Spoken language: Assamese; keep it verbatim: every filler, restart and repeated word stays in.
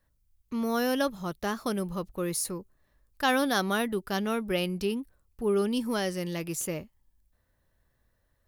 মই অলপ হতাশ অনুভৱ কৰিছো কাৰণ আমাৰ দোকানৰ ব্ৰেণ্ডিং পুৰণি হোৱা যেন লাগিছে।